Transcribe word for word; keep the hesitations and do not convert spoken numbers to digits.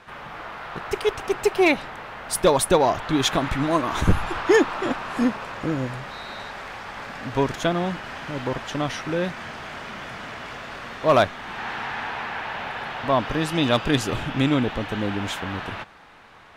Tiki, tiki, tiki. Steaua, Steaua, tu ești campioana. Borceanu, Borceanașule. Ăla-i. Bă, am prins mingea, am prins-o. Minune pentru mediu, nu știu metri.